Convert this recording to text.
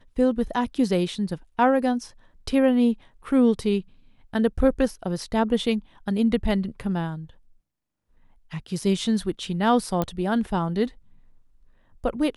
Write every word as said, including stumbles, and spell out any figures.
filled with accusations of arrogance, tyranny, cruelty, and the purpose of establishing an independent command. Accusations which she now saw to be unfounded, but which,